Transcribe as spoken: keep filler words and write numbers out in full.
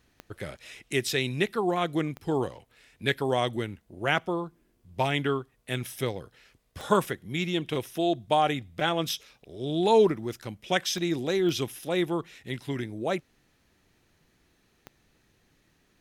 It's a Nicaraguan puro, Nicaraguan wrapper, binder, and filler. Perfect medium to full-bodied balance, loaded with complexity, layers of flavor, including white